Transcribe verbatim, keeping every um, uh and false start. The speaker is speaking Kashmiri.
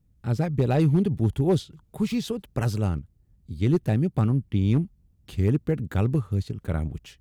اَزا بٮ۪لایہِ ہُند بُتھ اوس خوشی سۭتۍ پرزلان ییلہِ تمہِ پنُن ٹیٖم کھیلہِ پٮ۪ٹھ غلبہٕ حٲصِل کران وُچھ۔